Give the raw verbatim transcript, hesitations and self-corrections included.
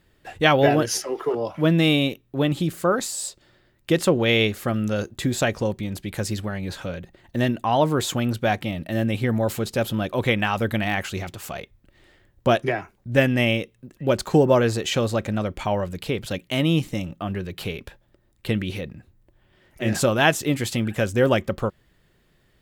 Yeah, well, that when, is so cool. When they when he first gets away from the two Cyclopeans because he's wearing his hood, and then Oliver swings back in, and then they hear more footsteps. I'm like, okay, now they're going to actually have to fight. But yeah. then they, what's cool about it is it shows like another power of the cape. It's like anything under the cape can be hidden. And yeah. so that's interesting because they're like the perfect.